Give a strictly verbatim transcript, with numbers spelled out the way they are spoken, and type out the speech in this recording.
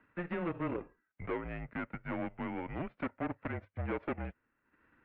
Это дело было. Давненько это дело было. Ну, с тех пор, в принципе, не особо не...